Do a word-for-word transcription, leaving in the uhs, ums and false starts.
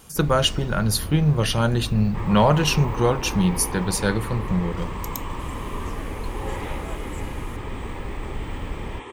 Das beste Beispiel eines frühen, wahrscheinlichen nordischen Goldschmieds, der bisher gefunden wurde.